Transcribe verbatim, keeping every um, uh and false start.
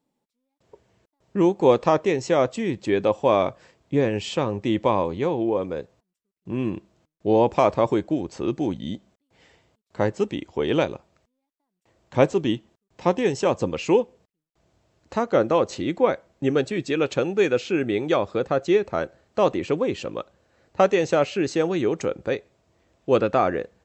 如果他殿下拒绝的话，愿上帝保佑我们。嗯，我怕他会顾辞不疑。凯兹比回来了。凯兹比，他殿下怎么说？他感到奇怪，你们聚集了成队的市民要和他接谈，到底是为什么？他殿下事先未有准备。我的大人，